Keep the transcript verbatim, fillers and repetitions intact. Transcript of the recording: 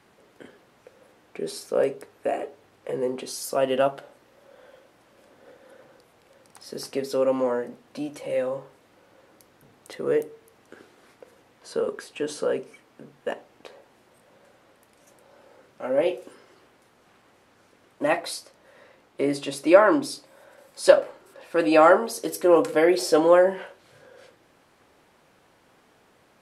just like that, and then just slide it up. So this gives a little more detail to it. So it looks just like that. Alright. Next is just the arms. So, for the arms, it's going to look very similar